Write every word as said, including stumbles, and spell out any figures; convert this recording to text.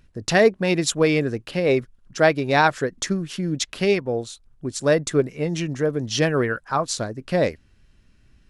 The tank made its way into the cave, dragging after it two huge cables, which led to an engine-driven generator outside the cave.